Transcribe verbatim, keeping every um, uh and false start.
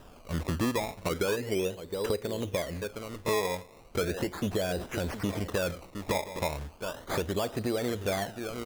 And to do that, I go in here, clicking on the button, or go to Dixie Jazz Transfusion Club dot com. So if you'd like to do any of that,